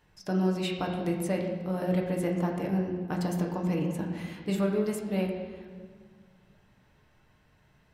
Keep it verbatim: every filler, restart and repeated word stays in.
o sută nouăzeci și patru de țări uh, reprezentate în această conferință. Deci vorbim despre